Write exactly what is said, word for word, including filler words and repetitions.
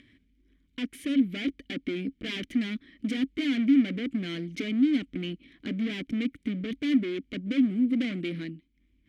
ਅਕਸਰ ਵਰਤ ਅਤੇ ਪ੍ਰਾਰਥਨਾ ਜਾਂ ਧਿਆਨ ਦੀ ਮਦਦ ਨਾਲ ਜੈਨੀ ਆਪਣੇ ਅਧਿਆਤਮਿਕ ਤੀਬਰਤਾ ਦੇ ਪੱਧਰ ਨੂੰ ਵਧਾਉਂਦੇ ਹਨ।